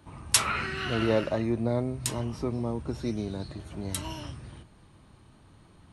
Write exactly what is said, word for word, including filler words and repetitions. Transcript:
Melihat ayunan langsung mau ke sini Nadifnya.